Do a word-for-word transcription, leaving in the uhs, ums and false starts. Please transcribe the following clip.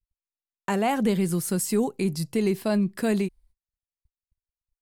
À l'ère des réseaux sociaux et du téléphone collé,